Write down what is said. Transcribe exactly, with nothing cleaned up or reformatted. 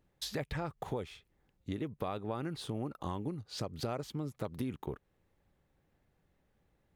سیٹھاہ خوش ییٚلہ باغوانن سون آنگن سبزارس منٛز تبدیل کوٚر۔